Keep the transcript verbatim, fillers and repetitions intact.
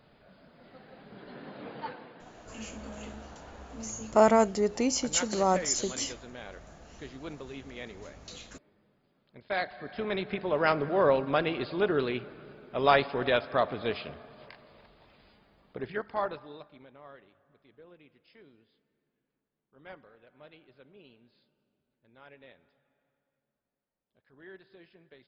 парад две тысячи двадцать. In fact, for too many people around the world, money is literally a life or death proposition. But if you're part of the lucky minority with the ability to choose, remember that money is a means and not an end. A career decision based